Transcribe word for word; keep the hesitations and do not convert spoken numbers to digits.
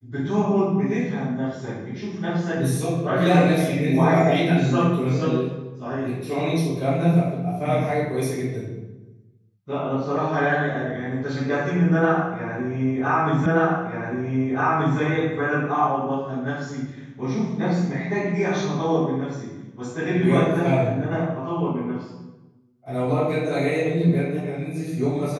بتقعد بتفهم نفسك، بتشوف نفسك بالظبط، رايح بتلاقي نفسك فين انت بقى وعايز ايه بعيد عن بالظبط بالظبط. صحيح. الالكترونيكس والكلام ده، فبتبقى فعلا مم. حاجه كويسه جدا. لا انا بصراحه يعني يعني انت شجعتني ان انا يعني اعمل زيك فعلا، اقعد وافهم نفسي واشوف نفسي محتاج ايه عشان اطور من نفسي، واستغل الوقت بجد ده في فعلا. ان انا اطور من نفسي. انا والله بجد انا جايه مني بجد، احنا ننزل في يوم مثلا